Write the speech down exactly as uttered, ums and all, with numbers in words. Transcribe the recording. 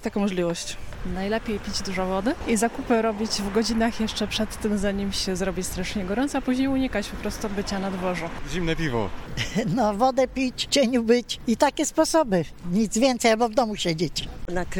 Taka możliwość. Najlepiej pić dużo wody i zakupy robić w godzinach jeszcze przed tym, zanim się zrobi strasznie gorąco, a później unikać po prostu bycia na dworzu. Zimne piwo. No wodę pić, w cieniu być i takie sposoby. Nic więcej, albo w domu siedzieć.